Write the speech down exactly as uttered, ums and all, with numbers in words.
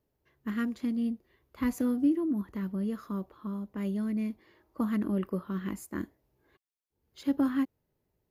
و همچنین تصاویر و محتوای خوابها بیان کهن الگوها هستند. شباهت